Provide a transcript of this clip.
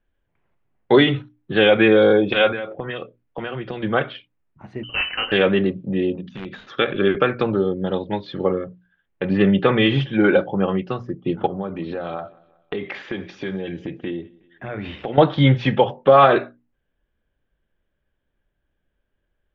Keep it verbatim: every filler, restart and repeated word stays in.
Oui, j'ai regardé, euh, j'ai regardé la première, première mi-temps du match. Ah, c'est J'ai regardé les, des, des petits extraits. J'avais pas le temps de, malheureusement, de suivre le- la deuxième mi-temps, mais juste le, la première mi-temps, c'était pour moi déjà exceptionnel. C'était, ah oui. pour moi qui ne supporte pas